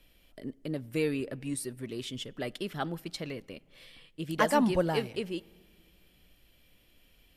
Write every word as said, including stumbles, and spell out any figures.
in, in a very abusive relationship. Like if hamufi chalete, if he doesn't give, if, if he